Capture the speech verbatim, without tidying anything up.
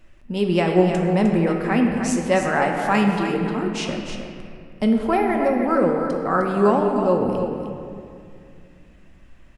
Maybe I won't remember your kindness if ever I find you in hardship. And where in the world are you all going?